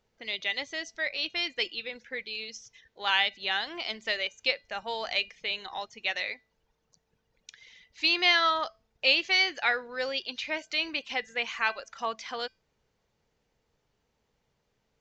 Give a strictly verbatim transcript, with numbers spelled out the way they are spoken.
parthenogenesis for aphids. They even produce live young, and so they skip the whole egg thing altogether. Female aphids are really interesting because they have what's called tele